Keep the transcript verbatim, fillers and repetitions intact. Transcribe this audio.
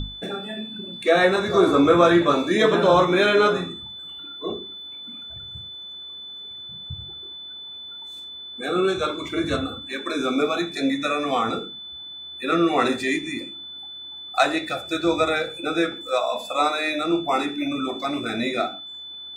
क्या इन्हां दी कोई जिम्मेवारी बनती है बतौर मेयर इन्हां दी? मैं उन्होंने गल कुछ नहीं चाहना, ये अपनी जिम्मेवारी चंगी तरह निभाण, इन्हां नूं निभाणी चाहिए है। अज एक हफ्ते तो अगर इन्हां दे अफसरां ने इन्हां नूं पानी पीण नूं लोकां नूं है नहीं गा,